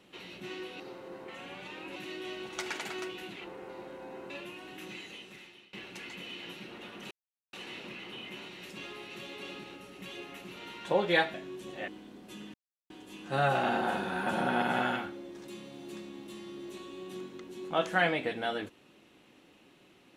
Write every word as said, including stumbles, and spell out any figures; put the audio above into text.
Told ya. Uh, I'll try and make another